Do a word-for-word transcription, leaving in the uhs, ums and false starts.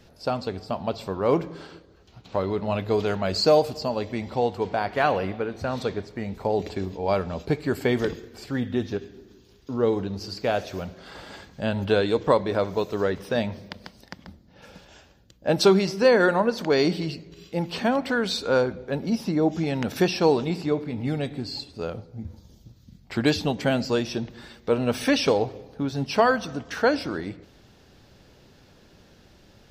Sounds like it's not much of a road. I probably wouldn't want to go there myself. It's not like being called to a back alley, but it sounds like it's being called to, oh, I don't know, pick your favorite three-digit road in Saskatchewan, and uh, you'll probably have about the right thing. And so he's there, and on his way, he encounters uh, an Ethiopian official, an Ethiopian eunuch is the traditional translation, but an official who's in charge of the treasury.